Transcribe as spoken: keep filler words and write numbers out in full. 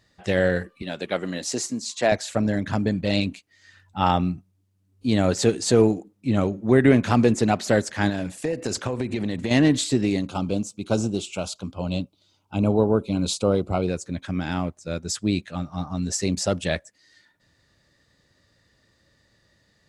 their, you know, the government assistance checks from their incumbent bank. Um, you know, so, so, you know, where do incumbents and upstarts kind of fit? Does COVID give an advantage to the incumbents because of this trust component? I know we're working on a story probably that's going to come out uh, this week on, on, on the same subject.